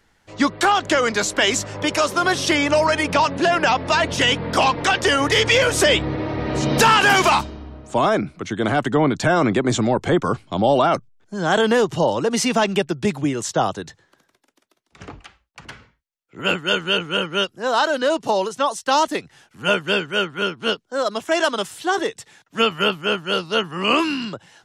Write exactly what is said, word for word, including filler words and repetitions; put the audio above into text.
You can't go into space because the machine already got blown up by Jake Cock-a-Doodle Busey! Start over! Fine, but you're gonna have to go into town and get me some more paper. I'm all out. I don't know, Paul. Let me see if I can get the big wheel started. I don't know, Paul. It's not starting. I'm afraid I'm going to flood it.